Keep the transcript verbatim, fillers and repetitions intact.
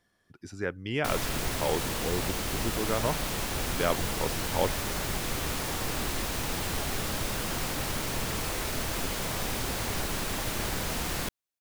ist es ja mehr als fünftausend Euro die Stunde sogar noch. Werbungskosten tausend.